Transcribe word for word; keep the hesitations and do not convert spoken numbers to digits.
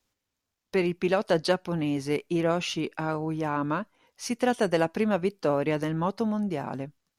Per il pilota giapponese Hiroshi Aoyama si tratta della prima vittoria nel motomondiale.